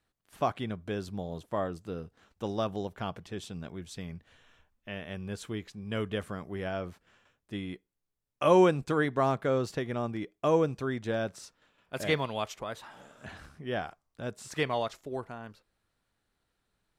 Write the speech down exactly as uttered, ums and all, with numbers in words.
fucking abysmal as far as the, the level of competition that we've seen. And, and this week's no different. We have the oh and three Broncos taking on the oh and three Jets. That's a game I want to watch twice. Yeah. That's, that's a game I'll watch four times.